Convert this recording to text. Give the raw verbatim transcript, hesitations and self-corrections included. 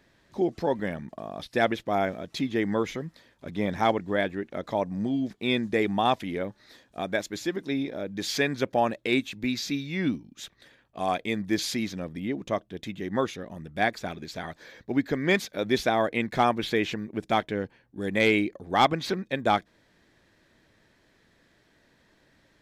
Cool program uh, established by uh, T J Mercer, again, Howard graduate, uh, called Move In Day Mafia, uh, that specifically uh, descends upon H B C Us uh, in this season of the year. We'll talk to T J Mercer on the backside of this hour. But we commence uh, this hour in conversation with Doctor Renee Robinson and Doctor